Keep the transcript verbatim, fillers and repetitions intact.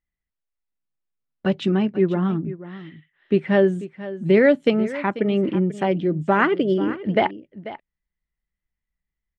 But you might be wrong. Because, because there are things there are happening things inside happening your inside body, your body that, that